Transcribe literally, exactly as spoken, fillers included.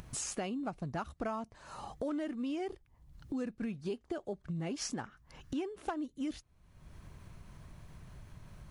Steyn wat vandag praat onder meer oor projekte op Knysna. Een van die eerste